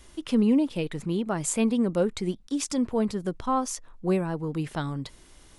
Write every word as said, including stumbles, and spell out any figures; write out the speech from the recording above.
Communicate with me by sending a boat to the eastern point of the pass where I will be found.